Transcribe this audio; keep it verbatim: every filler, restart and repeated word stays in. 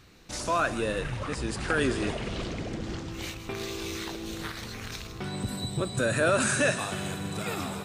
spot yet. This is crazy. What the hell?